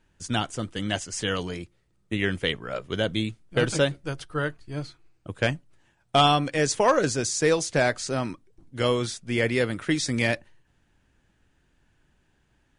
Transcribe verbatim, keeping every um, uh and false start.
is not something necessarily that you're in favor of. Would that be fair I to say? That's correct, yes. Okay. Um, as far as a sales tax um, goes, the idea of increasing it,